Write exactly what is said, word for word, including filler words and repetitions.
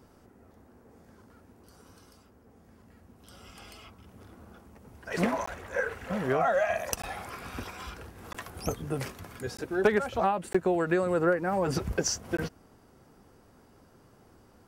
Nice boy. There, there we go. All right. The Mississippi biggest special. obstacle we're dealing with right now is it's there's